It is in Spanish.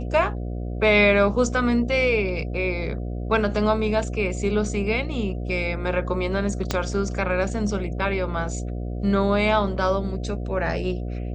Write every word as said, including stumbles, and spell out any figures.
pero justamente, eh, bueno, tengo amigas que sí lo siguen y que me recomiendan escuchar sus carreras en solitario, más no he ahondado mucho por ahí.